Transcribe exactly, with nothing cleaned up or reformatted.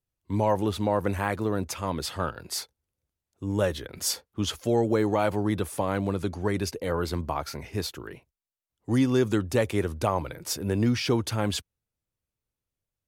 Marvelous Marvin Hagler and Thomas Hearns. Legends, whose four-way rivalry defined one of the greatest eras in boxing history. Relive their decade of dominance in the new Showtime